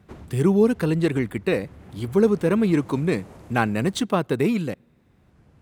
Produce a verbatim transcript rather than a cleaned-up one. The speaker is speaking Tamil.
தெருவோர கலைஞர்கள் கிட்ட இவ்வளவு திறமை இருக்கும்னு நான் நனைச்சு பார்த்ததே இல்ல.